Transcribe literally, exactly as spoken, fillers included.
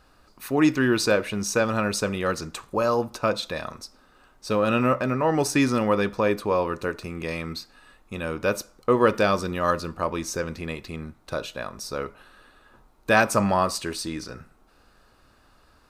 forty-three receptions, seven hundred seventy yards, and twelve touchdowns. So in a, in a normal season where they play twelve or thirteen games, you know, that's over one thousand yards and probably seventeen, eighteen touchdowns. So that's a monster season.